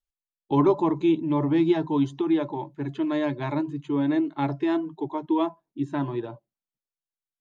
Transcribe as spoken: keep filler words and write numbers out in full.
Orokorki Norvegiako historiako pertsonaia garrantzitsuenen artean kokatua izan ohi da.